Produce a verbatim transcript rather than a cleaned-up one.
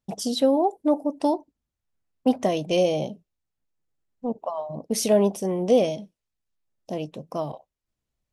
日常のことみたいで、なんか、後ろに積んでたりとか、